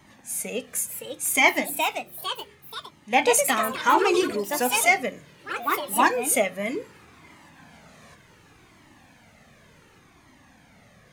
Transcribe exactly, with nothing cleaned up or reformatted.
six, six seven. seven. seven. seven. Let us count how many groups of seven. One, one seven.